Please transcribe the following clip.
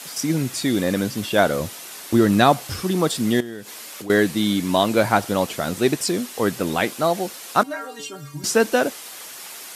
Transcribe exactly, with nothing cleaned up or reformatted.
season two in Enemies in Shadow, we are now pretty much near where the manga has been all translated to, or the light novel. I'm not really sure who said that,